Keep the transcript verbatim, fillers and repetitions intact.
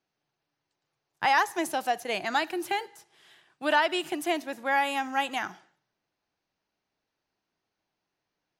I asked myself that today. Am I content? Would I be content with where I am right now?